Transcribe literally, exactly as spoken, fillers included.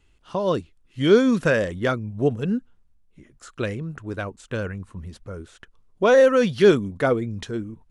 "Hi, you there, young woman!" he exclaimed, without stirring from his post. "Where are you going to?"